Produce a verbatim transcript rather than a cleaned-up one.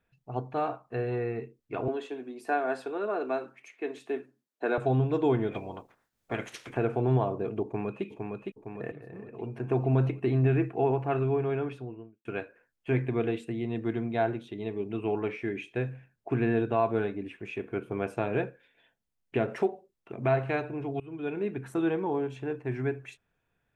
Hatta, eee, ya, onun şimdi bilgisayar versiyonları vardı. Ben küçükken, işte, telefonumda da oynuyordum onu. Böyle küçük bir telefonum vardı dokunmatik. dokunmatik. Dokunmatik. Hı hı. Eee, o dokunmatikte indirip o o tarz bir oyun oynamıştım uzun bir süre. Sürekli, böyle, işte, yeni bölüm geldikçe yeni bölümde zorlaşıyor, işte. Kuleleri daha, böyle, gelişmiş yapıyorsun vesaire. Ya, çok belki hayatımın çok uzun bir dönemi değil, bir kısa dönemi o şeyleri tecrübe etmiştim.